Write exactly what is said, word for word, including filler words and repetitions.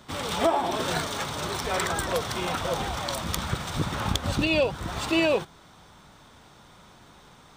Steal! Steal!